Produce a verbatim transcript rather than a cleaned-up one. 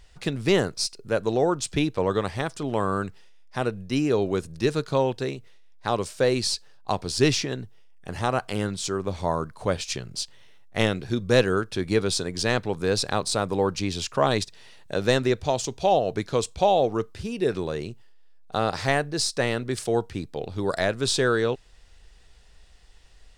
convinced that the Lord's people are going to have to learn how to deal with difficulty, how to face opposition, and how to answer the hard questions. And who better to give us an example of this outside the Lord Jesus Christ than the Apostle Paul, because Paul repeatedly uh, had to stand before people who were adversarial,